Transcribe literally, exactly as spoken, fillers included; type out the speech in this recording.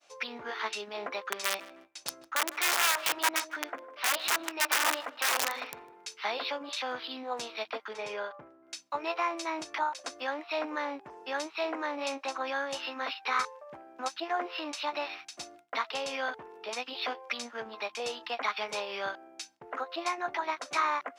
ピング始めんでくれ。今回は惜しみなく、最初に値段言っちゃいます。最初に商品を見せてくれよ。お値段なんと、よんせんまん、よんせんまんえんでご用意しました。もちろん新車です。高えよ、テレビショッピングに出ていけたじゃねえよ。こちらのトラクター、